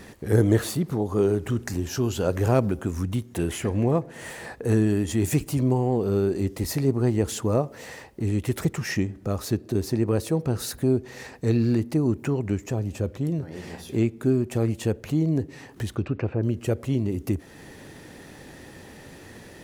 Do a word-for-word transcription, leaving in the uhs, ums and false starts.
Euh, merci pour euh, toutes les choses agréables que vous dites euh, sur moi. Euh, j'ai effectivement euh, été célébré hier soir et j'ai été très touché par cette célébration parce qu'elle était autour de Charlie Chaplin, oui, et que Charlie Chaplin, puisque toute la famille Chaplin était